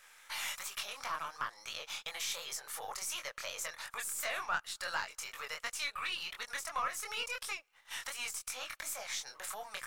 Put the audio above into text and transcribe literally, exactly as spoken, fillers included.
But he came down on Monday in a chaise and four to see the place, and was so much delighted with it that he agreed with Mister Morris immediately that he is to take possession before Michaelmas.